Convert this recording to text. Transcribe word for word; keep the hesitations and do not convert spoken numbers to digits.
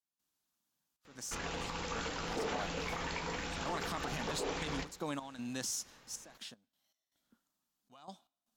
for the section. So I want to comprehend just maybe what's going on in this section. Well,